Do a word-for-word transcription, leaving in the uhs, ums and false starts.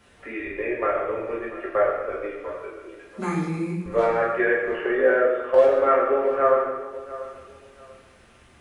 دیرینه مردم بودیم که برادری مانده بود بله. و گره‌گشایی از حال مردم هم